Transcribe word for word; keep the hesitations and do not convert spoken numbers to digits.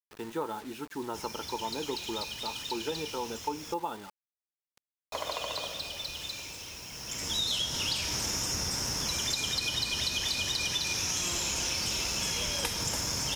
kędziora i rzucił na zabrakowanego kulawca spojrzenie pełne politowania.